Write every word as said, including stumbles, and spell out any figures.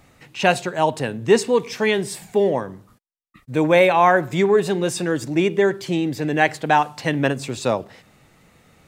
Chester Elton. This will transform the way our viewers and listeners lead their teams in the next about ten minutes or so.